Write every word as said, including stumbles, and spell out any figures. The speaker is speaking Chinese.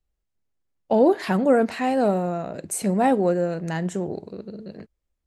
哦，韩国人拍的请外国的男主